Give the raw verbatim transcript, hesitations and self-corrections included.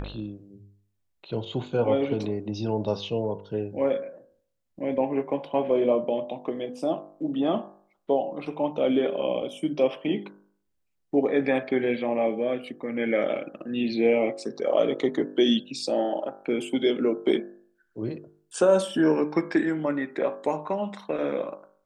qui, qui ont souffert Ouais, je, après tra- les, les inondations, après. ouais, ouais, donc je compte travailler là-bas en tant que médecin, ou bien, bon, je compte aller au sud d'Afrique pour aider un peu les gens là-bas. Tu connais la, la Niger, et cetera. Il y a quelques pays qui sont un peu sous-développés. Oui, Ça, sur le côté humanitaire. Par contre, euh,